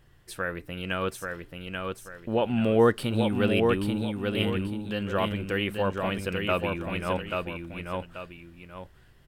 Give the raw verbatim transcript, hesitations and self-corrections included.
It's for everything, you know. It's for everything, you know. It's for everything. What you know, more can he really do? Can he really do than dropping thirty-four points in a W? You know, W. You know.